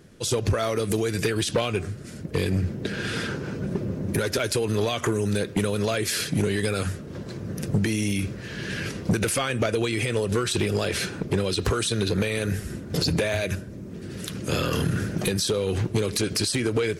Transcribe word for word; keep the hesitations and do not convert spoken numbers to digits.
So proud of the way that they responded. And you know, I, I told in the locker room that, you know, in life, you know, you're going to be defined by the way you handle adversity in life, you know, as a person, as a man, as a dad. Um, and so, you know, to, to see the way that